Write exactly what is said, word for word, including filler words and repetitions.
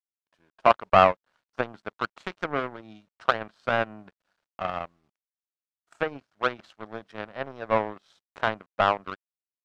to talk about things that particularly transcend um, faith, race, religion, any of those kind of boundaries.